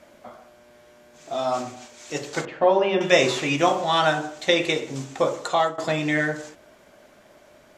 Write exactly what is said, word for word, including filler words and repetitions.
Um, it's petroleum based, so you don't want to take it and put carb cleaner